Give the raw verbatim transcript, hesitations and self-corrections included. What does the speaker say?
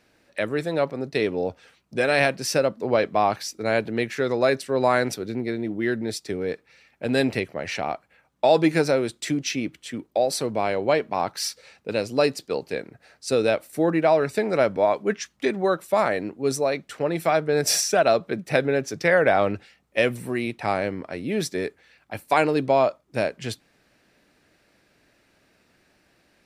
everything up on the table. Then I had to set up the white box. Then I had to make sure the lights were aligned so it didn't get any weirdness to it, and then take my shot. All because I was too cheap to also buy a white box that has lights built in. So that forty dollars thing that I bought, which did work fine, was like twenty-five minutes of setup and ten minutes of teardown every time I used it. I finally bought that just